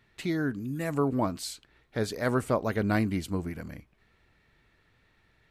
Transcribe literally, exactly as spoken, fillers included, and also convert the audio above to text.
Tyr never once has ever felt like a nineties movie to me.